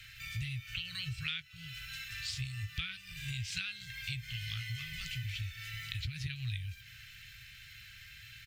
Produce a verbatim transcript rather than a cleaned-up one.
de toro flaco, sin pan ni sal y tomando agua sucia. Eso decía Bolívar.